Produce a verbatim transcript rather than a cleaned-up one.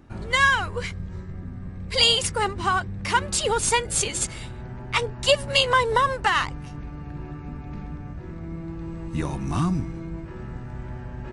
No! Please, Grandpa, come to your senses and give me my mum back. Your mum?